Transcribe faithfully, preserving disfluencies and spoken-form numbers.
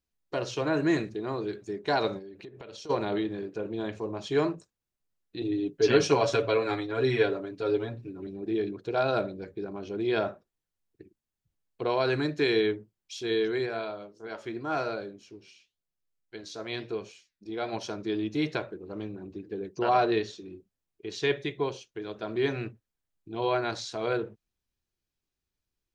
personalmente, ¿no? De, de carne, de qué persona viene determinada información, y, pero sí. Eso va a ser para una minoría, lamentablemente, una minoría ilustrada, mientras que la mayoría eh, probablemente se vea reafirmada en sus pensamientos, digamos, antielitistas, pero también antiintelectuales claro. y escépticos, pero también no van a saber